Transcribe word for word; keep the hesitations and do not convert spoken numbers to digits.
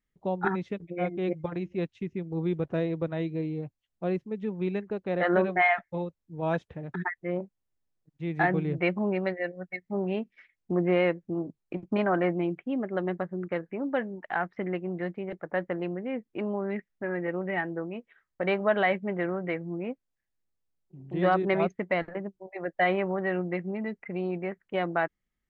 Combination मिला के एक बड़ी सी अच्छी सी मूवी बताई बनाई गई है। और इसमें जो विलन का चलो कैरेक्टर है वो मैं। बहुत वास्ट है। हाँ जी। जी जी, आज बोलिए। देखूंगी, मैं जरूर देखूंगी। मुझे हम्म, इतनी नॉलेज नहीं थी, मतलब मैं पसंद करती हूँ पर आपसे, लेकिन जो चीजें पता चली मुझे इस- इन मूवीज पे मैं जरूर ध्यान दूंगी और एक बार लाइफ में जरूर देखूंगी। जी जो जी, आपने अभी बात। इससे पहले जो मूवी बताई है वो जरूर देखूंगी, जो थ्री इडियट्स की आप बात